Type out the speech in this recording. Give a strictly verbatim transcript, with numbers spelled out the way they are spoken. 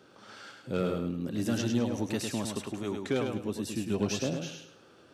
Euh, les ingénieurs ont vocation à se retrouver au cœur du processus de recherche.